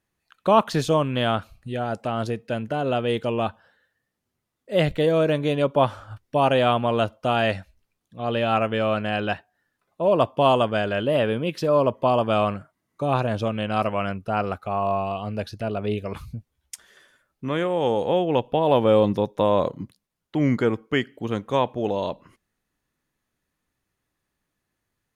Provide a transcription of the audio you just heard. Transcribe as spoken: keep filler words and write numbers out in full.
Kaksi sonnia jaetaan sitten tällä viikolla ehkä joidenkin jopa parjaamalle tai aliarvioineelle. Olla palveelle. Leevi, miksi olla palve on kahden sonnin arvoinen tällä, ka- anteeksi, tällä viikolla? No joo, Oula Palve on tota, tunkenut pikkusen kapulaa